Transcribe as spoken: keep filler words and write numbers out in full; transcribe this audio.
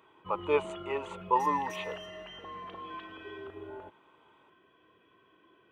But this is illusion.